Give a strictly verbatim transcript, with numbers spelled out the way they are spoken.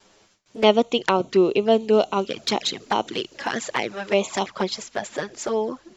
never think I'll do even though I'll get judged in public cause I'm a very self conscious person so